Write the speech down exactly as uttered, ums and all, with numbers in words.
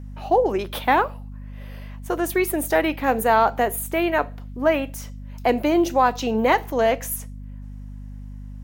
Holy cow! So this recent study comes out that staying up late and binge watching Netflix